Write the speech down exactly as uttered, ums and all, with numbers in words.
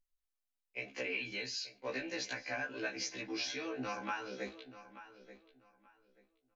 Entre elles podem destacar la distribució normal vectorial.